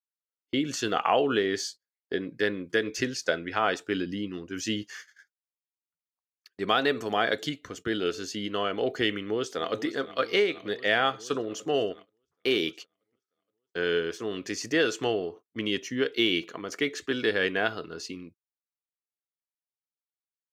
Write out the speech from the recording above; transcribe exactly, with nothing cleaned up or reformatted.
hele tiden at aflæse den, den, den tilstand, vi har i spillet lige nu. Det vil sige, det er meget nemt for mig at kigge på spillet og så sige, nå, jamen, okay, min modstander. Og, det, og æggene er sådan nogle små æg. Øh, sådan nogle deciderede små miniatyre æg. Og man skal ikke spille det her i nærheden af sine